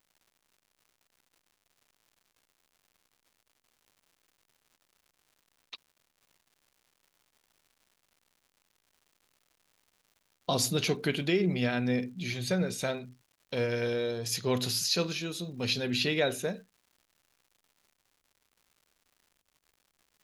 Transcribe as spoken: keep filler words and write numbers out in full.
Aslında çok kötü değil mi? Yani düşünsene sen eee, sigortasız çalışıyorsun. Başına bir şey gelse